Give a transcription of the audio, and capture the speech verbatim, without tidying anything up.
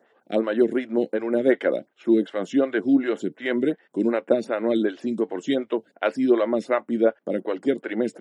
al mayor ritmo en una década. Su expansión de julio a septiembre, con una tasa anual del cinco por ciento, ha sido la más rápida para cualquier trimestre